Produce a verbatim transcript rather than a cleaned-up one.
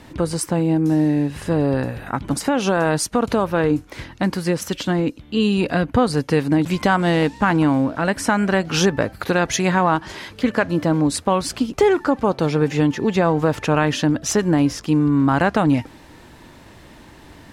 Pozostajemy w atmosferze sportowej, entuzjastycznej i pozytywnej. Witamy panią Aleksandrę Grzybek, która przyjechała kilka dni temu z Polski tylko po to, żeby wziąć udział we wczorajszym sydnejskim maratonie.